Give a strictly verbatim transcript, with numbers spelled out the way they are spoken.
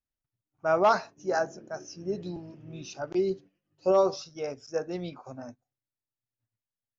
و وقتی از قصیده دور میشوید تو را شگفت زده میکند.